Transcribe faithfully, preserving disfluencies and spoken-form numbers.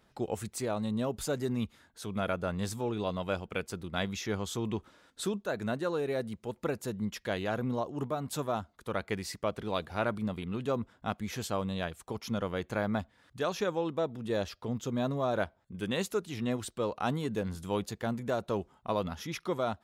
Oficiálne neobsadený, súdna rada nezvolila nového predsedu Najvyššieho súdu. Súd tak naďalej riadi podpredsednička Jarmila Urbancová, ktorá kedysi patrila k Harabinovým ľuďom a píše sa o nej aj v Kočnerovej tréme. Ďalšia voľba bude až koncom januára. Dnes totiž neúspel ani jeden z dvojice kandidátov, Alena Šišková